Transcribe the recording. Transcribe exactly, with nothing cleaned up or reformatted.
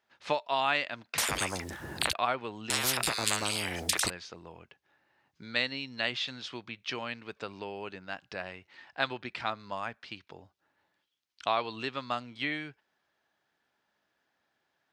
For I am coming, and I will live among you, declares the Lord. Many nations will be joined with the Lord in that day, and will become my people. I will live among you,